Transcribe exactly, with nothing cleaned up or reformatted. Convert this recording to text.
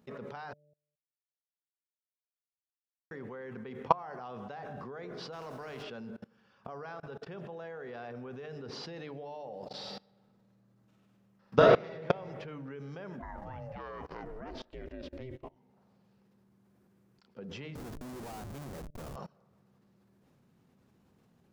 the pastor everywhere to be part of that great celebration around the temple area and within the city walls. They had come to remember when God had rescued his people. But Jesus knew why he had come.